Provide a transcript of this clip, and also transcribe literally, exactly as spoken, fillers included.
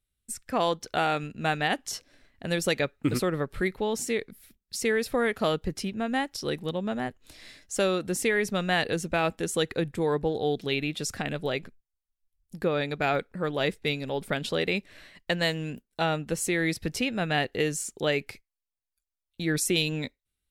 It's called um, Mamet, and there's like a, mm-hmm. a sort of a prequel ser- series for it called Petite Mamet, like Little Mamet. So the series Mamet is about this like adorable old lady just kind of like going about her life being an old French lady. And then um, the series Petite Mamet is like you're seeing